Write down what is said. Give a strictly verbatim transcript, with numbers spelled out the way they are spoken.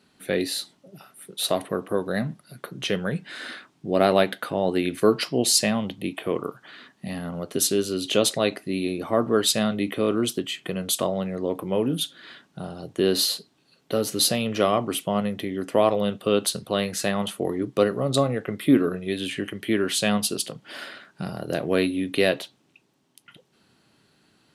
interface software program, Jimry, what I like to call the virtual sound decoder. And what this is is just like the hardware sound decoders that you can install in your locomotives. Uh, this does the same job, responding to your throttle inputs and playing sounds for you, but it runs on your computer and uses your computer's sound system. Uh, that way you get